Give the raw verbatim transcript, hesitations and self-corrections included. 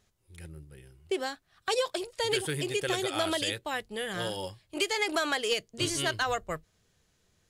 Ganun ba yun? Diba? Ayok, hindi tayo, so, hindi hindi tayo nagmamaliit, partner, ha? Oo. Hindi tayo nagmamaliit. This mm-hmm. is not our purpose.